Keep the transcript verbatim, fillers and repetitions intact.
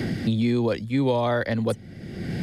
you what you are and what